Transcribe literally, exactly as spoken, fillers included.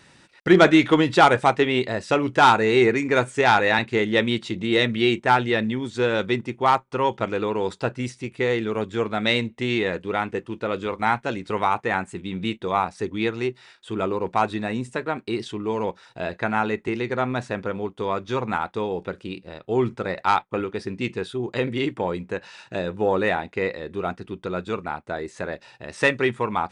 Prima di cominciare fatemi, ehm, salutare e ringraziare anche gli amici di N B A Italia News ventiquattro per le loro statistiche, i loro aggiornamenti, ehm, durante tutta la giornata. Li trovate, anzi vi invito a seguirli sulla loro pagina Instagram e sul loro, ehm, canale Telegram, sempre molto aggiornato per chi, ehm, oltre a quello che sentite su N B A Point, ehm, vuole anche, ehm, durante tutta la giornata essere, ehm, sempre informato